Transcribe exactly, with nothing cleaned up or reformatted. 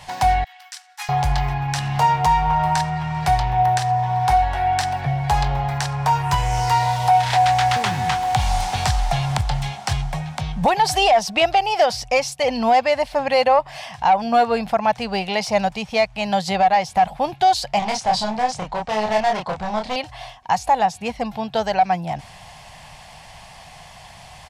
Buenos días, bienvenidos este nueve de febrero a un nuevo informativo Iglesia Noticia que nos llevará a estar juntos en estas ondas de Cope de Granada y Cope Motril hasta las diez en punto de la mañana.